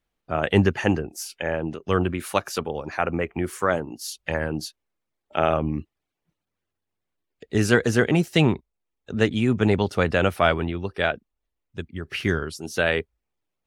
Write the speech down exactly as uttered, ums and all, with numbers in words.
uh, independence and learn to be flexible and how to make new friends. And um, is there is there anything that you've been able to identify when you look at the, your peers and say,